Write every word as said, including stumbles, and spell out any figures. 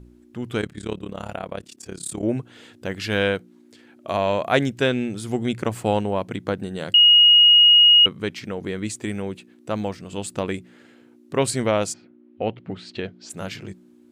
túto epizódu nahrávať cez Zoom, takže uh, ani ten zvuk mikrofónu a prípadne nejak väčšinou viem vystrihnúť, tam možno zostali. Prosím vás, odpuste, snažili